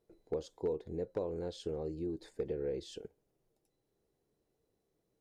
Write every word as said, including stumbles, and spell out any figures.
was called Nepal National Youth Federation.